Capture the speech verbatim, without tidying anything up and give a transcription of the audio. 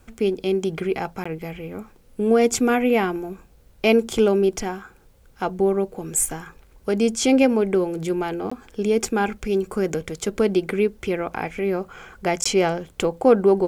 piny en digri apar gariyo. Ng'wech mar yamo en kilomita aboro kuom saa. Odiechienge modong' jumano, liet mar piny koidho to chopo digri piero ariyo gachiel to koduogo